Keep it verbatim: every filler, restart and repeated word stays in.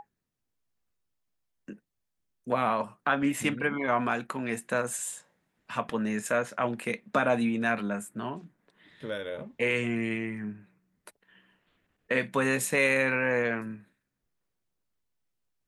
Wow, a mí siempre Ujú. me va mal con estas japonesas, aunque para adivinarlas, ¿no? Claro. Eh, eh, puede ser, eh,